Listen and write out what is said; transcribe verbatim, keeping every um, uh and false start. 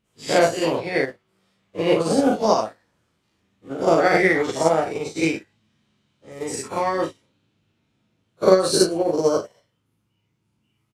kind of thing here. And it was in a block. The block right here was five inch deep. And it's a carved, carved symbol of blood.